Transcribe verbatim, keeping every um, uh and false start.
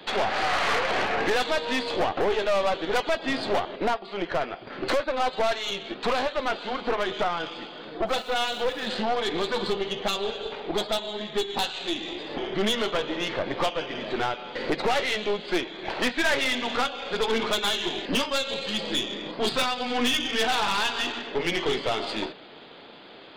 birafatiswa oye n'ababazi birafatiswa nagusunikana twese nka twarize turaheza amashuri turabayisansi ugasanga weje ishuri nose gusoma igitabo ugasanga uri dépassé dunime badilika ni kwa badilika nato itwahindutse isi rahinduka nzo guhinduka nayo nyumba yo dufise usanga umuntu yigume hahandi uminiko lisansi